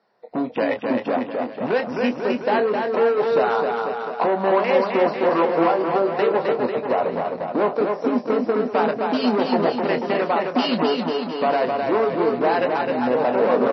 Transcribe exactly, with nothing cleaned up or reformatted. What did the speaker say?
Escucha, escucha, no existe tal cosa como eso por lo cual no debo sacrificarme. Lo que existe es el partido como preservativo para yo llegar a mi meta.